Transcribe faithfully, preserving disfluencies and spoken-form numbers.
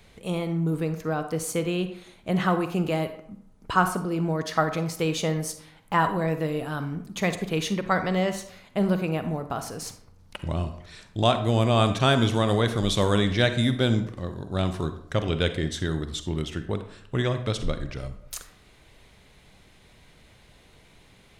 in moving throughout the city and how we can get possibly more charging stations at where the um, transportation department is and looking at more buses. Wow. A lot going on. Time has run away from us already. Jackie, you've been around for a couple of decades here with the school district. What, what do you like best about your job?